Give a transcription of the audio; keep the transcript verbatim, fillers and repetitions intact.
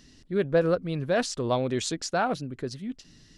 You had better let me invest along with your six thousand, because if you